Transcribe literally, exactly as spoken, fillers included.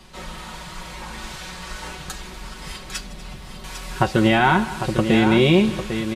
Hasilnya, Hasilnya seperti ini. Seperti ini.